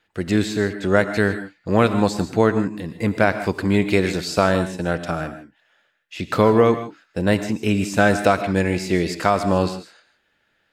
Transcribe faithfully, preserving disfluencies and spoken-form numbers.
producer, director, and one of the most important and impactful communicators of science in our time. She co-wrote the nineteen eighty science documentary series Cosmos,